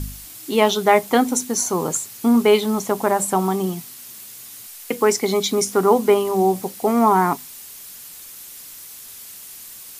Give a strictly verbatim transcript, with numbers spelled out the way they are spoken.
e ajudar tantas pessoas. Um beijo no seu coração, maninha. Depois que a gente misturou bem o ovo com a